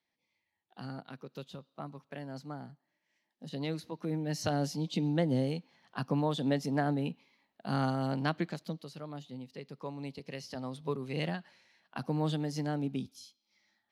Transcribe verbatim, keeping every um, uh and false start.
a ako to, čo Pán Boh pre nás má. Že neuspokojíme sa s ničím menej, ako môže medzi nami, a napríklad v tomto zhromaždení, v tejto komunite kresťanov zboru Viera, ako môže medzi nami byť.